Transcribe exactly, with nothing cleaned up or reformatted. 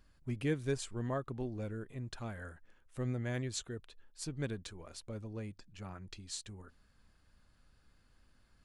We give this remarkable letter entire from the manuscript submitted to us by the late John T. Stewart.